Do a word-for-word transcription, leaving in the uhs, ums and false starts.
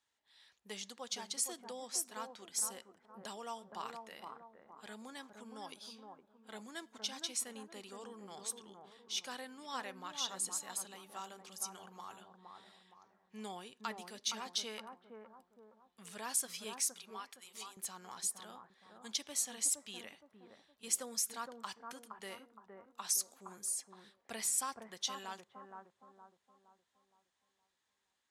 Deci după ce aceste două straturi se dau la o parte, rămânem cu noi, rămânem cu ceea ce este în interiorul nostru și care nu are mari șanse să iasă la iveală într-o zi normală. Noi, adică ceea ce vrea să fie exprimat din ființa noastră, începe să respire. Este un strat atât de ascuns, presat de celălalt